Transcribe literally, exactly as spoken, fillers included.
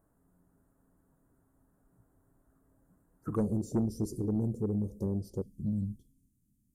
Sogar ein chemisches Element wurde nach Darmstadt benannt.